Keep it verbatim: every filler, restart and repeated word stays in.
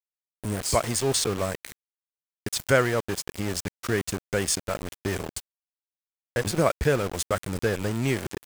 Yes. But he's also like, it's very obvious that he is the creative base of that midfield. It was a bit like Pirlo was back in the day, and they knew that